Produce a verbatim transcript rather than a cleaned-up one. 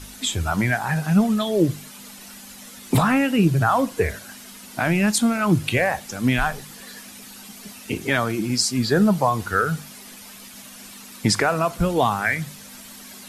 I mean, I, I don't know. Why are they even out there? I mean, that's what I don't get. I mean, I, you know, he's he's in the bunker. He's got an uphill lie.